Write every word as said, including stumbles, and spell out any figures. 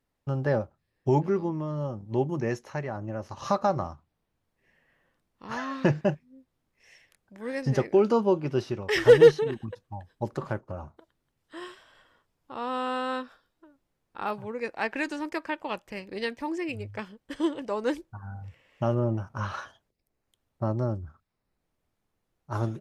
하는데 얼굴 응. 보면 너무 내 스타일이 아니라서 화가 나. 아, 진짜 모르겠네. 꼴도 보기도 싫어. 가면시리고 싶어. 어떡할 거야? 아, 아, 모르겠, 아, 그래도 성격할 것 같아. 왜냐면 음. 평생이니까. 너는? 아, 나는, 아, 나는, 아,